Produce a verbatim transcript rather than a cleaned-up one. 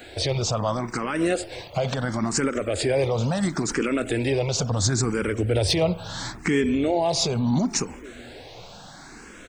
de Salvador Cabañas. Hay que reconocer la capacidad de los médicos que lo han atendido en este proceso de recuperación, que no hace mucho